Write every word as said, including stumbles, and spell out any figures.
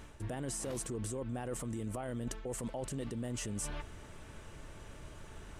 Banner's cells to absorb matter from the environment or from alternate dimensions.